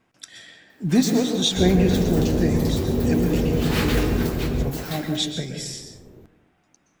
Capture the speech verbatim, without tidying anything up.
This was the strangest four things that emanated from outer space.